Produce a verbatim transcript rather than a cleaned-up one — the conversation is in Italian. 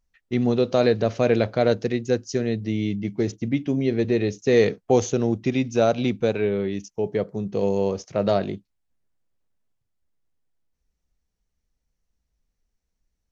in modo tale da fare la caratterizzazione di, di questi bitumi e vedere se possono utilizzarli per gli scopi appunto stradali.